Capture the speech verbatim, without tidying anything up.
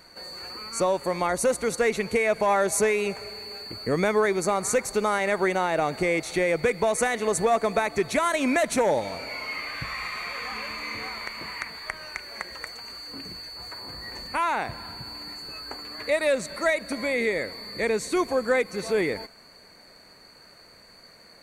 So from our sister station K F R C, you remember he was on six to nine every night on K H J. A big Los Angeles welcome back to Johnny Mitchell. Hi. It is great to be here. It is super great to see you.